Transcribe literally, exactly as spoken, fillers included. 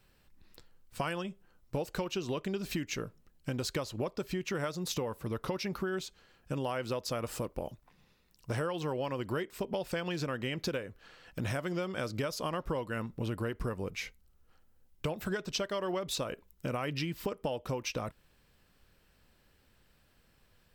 Finally, both coaches look into the future and discuss what the future has in store for their coaching careers and lives outside of football. The Harrells are one of the great football families in our game today, and having them as guests on our program was a great privilege. Don't forget to check out our website at i g football coach dot com.